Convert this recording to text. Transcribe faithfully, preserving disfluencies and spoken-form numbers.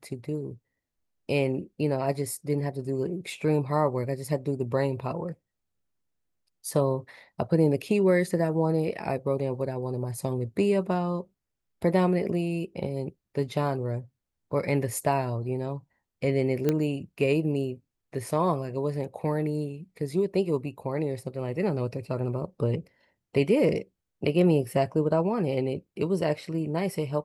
to do. And, you know, I just didn't have to do the extreme hard work. I just had to do the brain power. So I put in the keywords that I wanted. I wrote in what I wanted my song to be about predominantly, and the genre or in the style, you know? And then it literally gave me the song. Like, it wasn't corny, because you would think it would be corny or something. Like, they don't know what they're talking about, but they did. They gave me exactly what I wanted, and it, it was actually nice. It helped